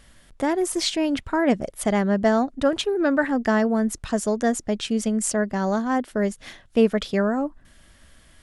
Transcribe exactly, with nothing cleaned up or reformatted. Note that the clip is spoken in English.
"That is the strange part of it," said Amabel. "Don't you remember how Guy once puzzled us by choosing Sir Galahad for his favorite hero?"